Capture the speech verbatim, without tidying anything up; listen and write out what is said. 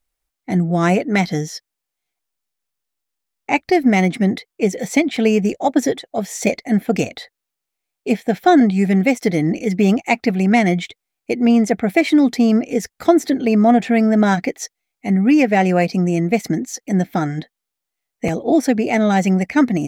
and why it matters. Active management is essentially the opposite of set and forget. If the fund you've invested in is being actively managed, it means a professional team is constantly monitoring the markets and re-evaluating the investments in the fund. They'll also be analysing the companies